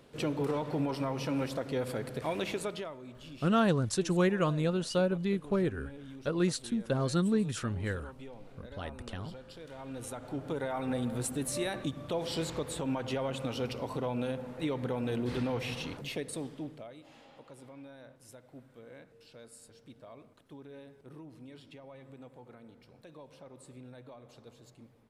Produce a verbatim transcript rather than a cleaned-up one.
An island situated on the other side of the equator, at least two thousand leagues from here, replied the Count. Zakupy przez szpital, który również działa jakby na pograniczu tego obszaru cywilnego, ale przede wszystkim